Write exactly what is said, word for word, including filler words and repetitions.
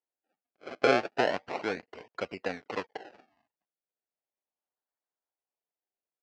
Pronto a pronto, Capitán Croco.